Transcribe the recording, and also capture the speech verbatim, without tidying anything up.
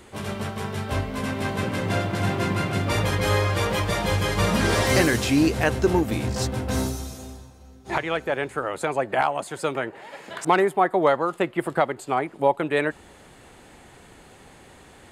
Energy at the movies. How do you like that intro? It sounds like Dallas or something. My name is Michael Weber. Thank you for coming tonight. Welcome to Energy.